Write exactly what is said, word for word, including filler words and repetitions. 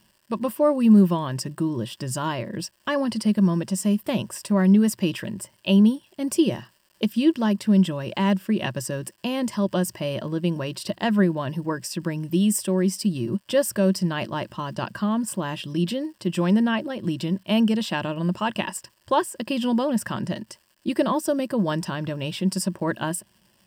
But before we move on to ghoulish desires, I want to take a moment to say thanks to our newest patrons, Amy and Tia. If you'd like to enjoy ad-free episodes and help us pay a living wage to everyone who works to bring these stories to you, just go to nightlightpod.com slash legion to join the Nightlight Legion and get a shout-out on the podcast, plus occasional bonus content. You can also make a one-time donation to support us